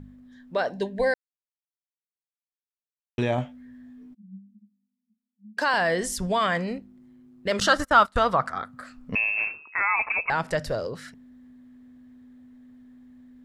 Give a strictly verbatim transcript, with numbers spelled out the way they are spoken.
But the word... Yeah. Because, one, them shut it off twelve o'clock. After twelve.